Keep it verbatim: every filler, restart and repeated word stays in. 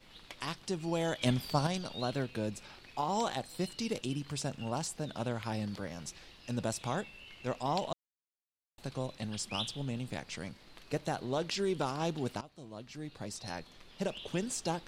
activewear, and fine leather goods, all at fifty to eighty percent less than other high-end brands. And the best part? They're all ethical and responsible manufacturing. Get that luxury vibe without the luxury price tag. Hit up quince dot